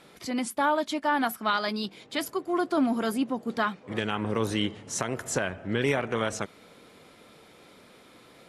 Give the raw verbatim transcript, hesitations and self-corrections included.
elektřiny stále čeká na schválení. Česku kvůli tomu hrozí pokuta. Kde nám hrozí sankce, miliardové sankce.